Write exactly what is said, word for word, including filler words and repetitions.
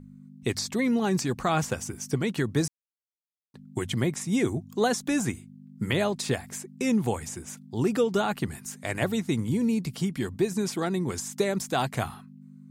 It streamlines your processes to make your business, which makes you less busy. Mail checks, invoices, legal documents, and everything you need to keep your business running with Stamps dot com.